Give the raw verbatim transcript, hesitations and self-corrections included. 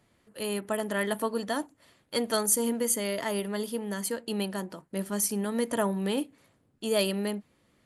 eh, para entrar a la facultad. Entonces empecé a irme al gimnasio y me encantó, me fascinó, me traumé y de ahí me